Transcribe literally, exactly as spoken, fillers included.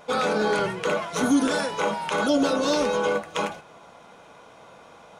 Euh, je voudrais, normalement,